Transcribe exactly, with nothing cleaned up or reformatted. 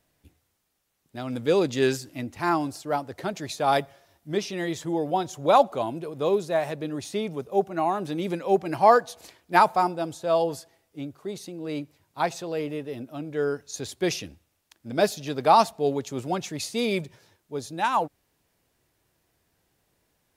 Now, in the villages and towns throughout the countryside, missionaries who were once welcomed, those that had been received with open arms and even open hearts, now found themselves increasingly isolated and under suspicion. And the message of the gospel, which was once received, was now